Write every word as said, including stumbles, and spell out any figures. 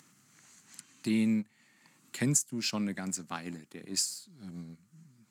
den kennst du schon eine ganze Weile. Der ist ähm,